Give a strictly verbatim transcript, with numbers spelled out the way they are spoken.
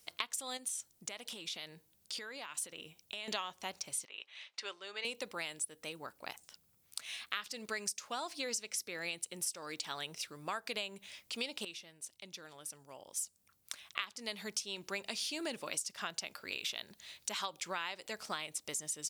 Excellence, dedication, curiosity, and authenticity to illuminate the brands that they work with. Afton brings twelve years of experience in storytelling through marketing, communications, and journalism roles. Afton and her team bring a human voice to content creation to help drive their clients' businesses